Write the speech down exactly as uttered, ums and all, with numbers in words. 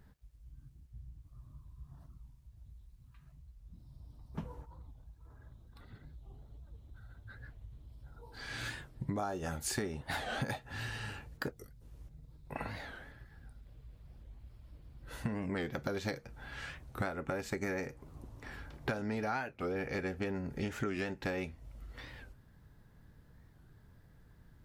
Vaya, sí. Mira, parece, claro, parece que te admira harto, eres bien influyente ahí.